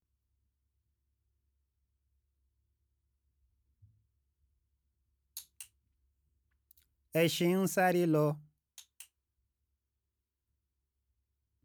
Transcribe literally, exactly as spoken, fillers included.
Ẹṣin ń sáré lọ.